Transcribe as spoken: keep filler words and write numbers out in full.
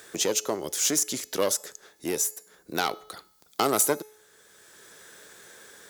Ucieczką od wszystkich trosk jest nauka. A następnie